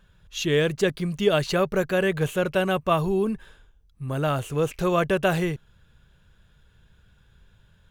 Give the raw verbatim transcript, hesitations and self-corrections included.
शेअरच्या किंमती अशा प्रकारे घसरताना पाहून मला अस्वस्थ वाटत आहे.